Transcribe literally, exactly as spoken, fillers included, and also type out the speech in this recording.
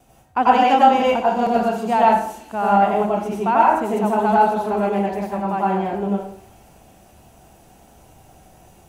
Agrair també a tots els associats que heu participat, sense vosaltres segurament aquesta campanya no